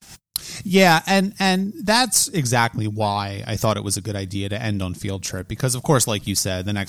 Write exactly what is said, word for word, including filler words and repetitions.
Yeah, and and that's exactly why I thought it was a good idea to end on Field Trip, because of course, like you said, the next